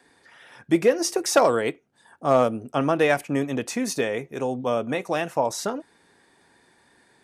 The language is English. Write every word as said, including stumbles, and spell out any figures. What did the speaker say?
begins to accelerate um, on Monday afternoon into Tuesday. It'll uh, make landfall some